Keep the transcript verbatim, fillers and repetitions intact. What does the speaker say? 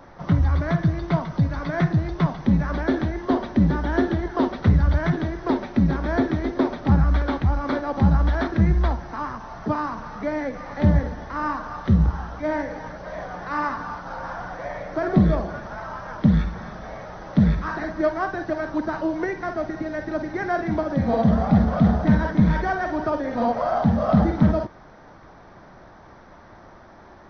Atención, escucha un micazo si tiene estilo, si tiene ritmo, digo. Si a la chica ya le gustó, digo.